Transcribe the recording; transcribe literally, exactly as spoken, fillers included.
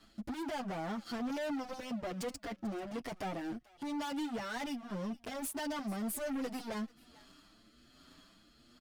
ದಾಗ ಹಗಲೇ ಮುಗಲೇ budget cut ಮಾಡ್ಲಿಕ್ಕತ್ತಾರ. ಹಿಂಗಾಗಿ ಯಾರಿಗೂ ಕೆಲ್ಸದಾಗ ಮನ್ಸೇ ಉಳಿದಿಲ್ಲ.